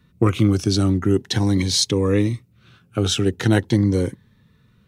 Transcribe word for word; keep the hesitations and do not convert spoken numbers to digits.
working with his own group, telling his story. I was sort of connecting the